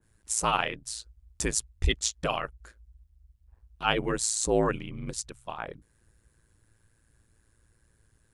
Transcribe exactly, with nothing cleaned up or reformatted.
Besides, 'tis pitch dark. I were sorely mystified.